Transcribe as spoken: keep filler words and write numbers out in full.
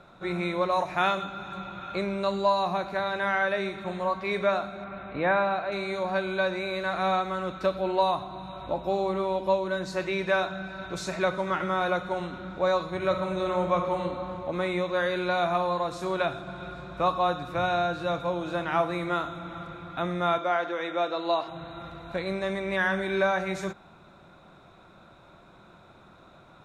به والأرحام إن الله كان عليكم رقيبا يا أيها الذين آمنوا اتقوا الله وقولوا قولا سديدا يصلح لكم أعمالكم ويغفر لكم ذنوبكم ومن يطع الله ورسوله فقد فاز فوزا عظيما. أما بعد عباد الله، فإن من نعم الله سبحانه